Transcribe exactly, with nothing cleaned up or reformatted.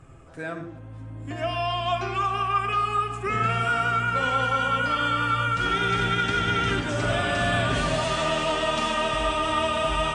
Them.